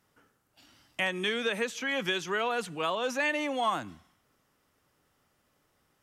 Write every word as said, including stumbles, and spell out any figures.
and knew the history of Israel as well as anyone.